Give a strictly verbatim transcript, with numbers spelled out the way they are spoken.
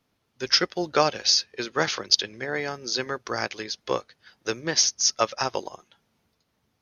The triple goddess is referenced in Marion Zimmer Bradley's book The Mists of Avalon.